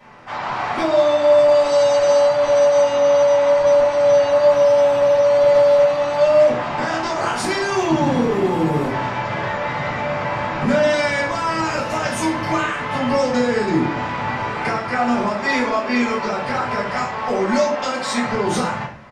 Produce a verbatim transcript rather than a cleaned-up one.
Neymar faz o quarto gol dele. Kaká não abriu, abriu, Kaká, Kaká olhou antes de cruzar.